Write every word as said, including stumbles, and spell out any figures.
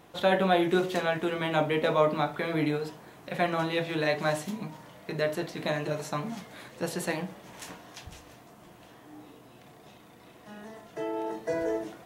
Subscribe to my YouTube channel to remain updated about my upcoming videos. If and only if you like my singing. Okay, that's it. You can enjoy the song. Just a second.